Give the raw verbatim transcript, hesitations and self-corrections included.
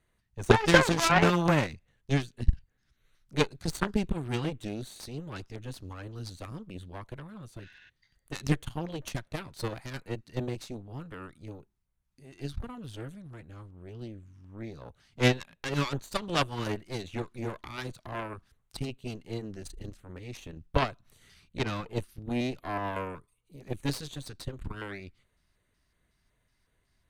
It's like, there's just right. no way. There's, because some people really do seem like they're just mindless zombies walking around. It's like, they're totally checked out. So it, it, it makes you wonder, you know, is what I'm observing right now really real? And you know, on some level it is. Your your eyes are taking in this information. But, you know, if we are, if this is just a temporary